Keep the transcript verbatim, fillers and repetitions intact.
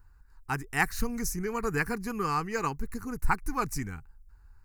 আজ একসঙ্গে সিনেমাটা দেখার জন্য আমি আর অপেক্ষা করে থাকতে পারছি না!